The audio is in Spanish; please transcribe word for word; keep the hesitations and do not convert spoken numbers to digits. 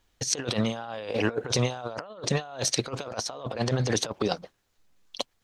Este lo tenía, eh, lo, lo tenía agarrado, lo tenía, este, creo que abrazado, aparentemente lo estaba cuidando.